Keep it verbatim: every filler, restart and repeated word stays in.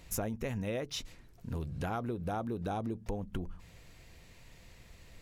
A internet no w w w ponto